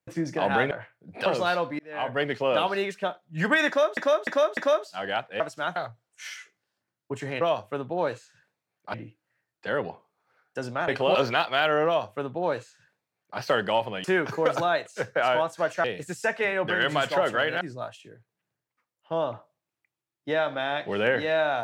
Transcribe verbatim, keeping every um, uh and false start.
Who's gonna I'll bring the First line will be there. I'll bring the clubs. Dominique's com- You bring the clubs? The clubs? The clubs? The clubs? I got it. Travis Matthews. What's your hand? Bro, for the boys. I, terrible. Doesn't matter. It does not matter at all. For the boys. I started golfing like two. Coors Lights. Sponsored by Travis. Hey, it's the second annual. They're in my truck right now. Last year. Huh. Yeah, Mac. We're there. Yeah.